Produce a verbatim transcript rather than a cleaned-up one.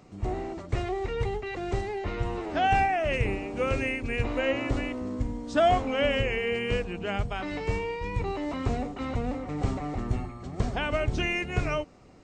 Hey, good evening, baby. So glad to drop by. Haven't seen you in a